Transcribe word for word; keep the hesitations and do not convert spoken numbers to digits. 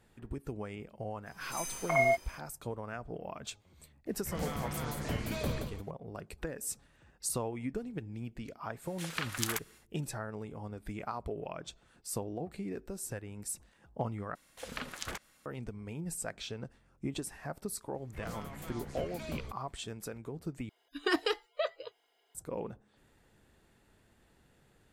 with the way on how to remove passcode on Apple Watch. It's a simple process and you can begin well like this. So you don't even need the iPhone, you can do it entirely on the Apple Watch. So locate the settings on your in the main section. You just have to scroll down through all of the options and go to the passcode.